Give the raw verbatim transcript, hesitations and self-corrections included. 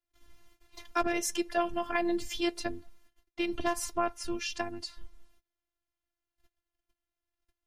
Aber es gibt auch noch einen vierten, den Plasmazustand.